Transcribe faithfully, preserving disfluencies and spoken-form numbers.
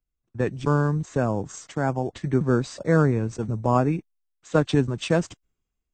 that germ cells travel to diverse areas of the body, such as the chest,